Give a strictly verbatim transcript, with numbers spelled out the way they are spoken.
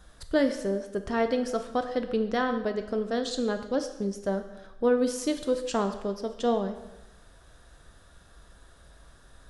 places, the tidings of what had been done by the Convention at Westminster were received with transports of joy.